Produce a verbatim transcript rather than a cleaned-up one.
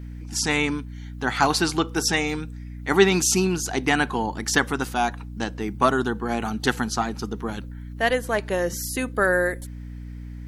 the same. Their houses look the same. Everything seems identical except for the fact that they butter their bread on different sides of the bread. That is like a super